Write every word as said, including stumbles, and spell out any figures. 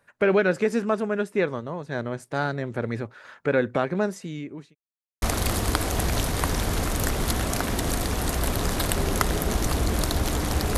Pero bueno, es que ese es más o menos tierno, ¿no? O sea, no es tan enfermizo. Pero el Pac-Man sí. Uy, sí.